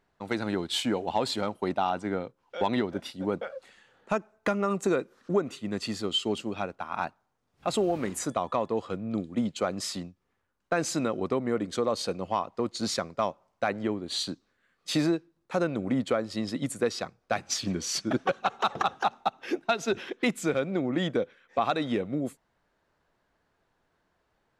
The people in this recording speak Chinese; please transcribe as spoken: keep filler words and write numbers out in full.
非常有趣哦，我好喜欢回答这个网友的提问。他刚刚这个问题呢，其实有说出他的答案。他说：“我每次祷告都很努力专心，但是呢，我都没有领受到神的话，都只想到担忧的事。其实他的努力专心是一直在想担心的事，他是一直很努力的把他的眼目